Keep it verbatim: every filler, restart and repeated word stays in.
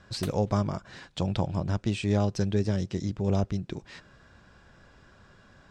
是奥巴马总统他必须要针对这样一个伊波拉病毒